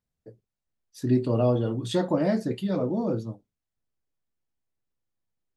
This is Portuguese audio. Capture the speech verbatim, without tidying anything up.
esse litoral de Alagoas. Você já conhece aqui Alagoas, não?